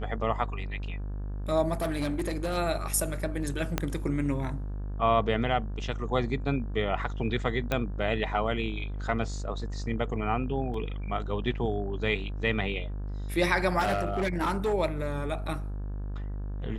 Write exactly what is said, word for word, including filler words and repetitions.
بحب اروح اكل هناك يعني. اه المطعم اللي جنب بيتك ده احسن مكان بالنسبه لك ممكن تاكل منه يعني. اه بيعملها بشكل كويس جدا، حاجته نظيفه جدا، بقالي حوالي خمس او ست سنين باكل من عنده، ما- جودته زي زي ما هي يعني. في حاجه معينه بتاكلها من عنده ولا لا؟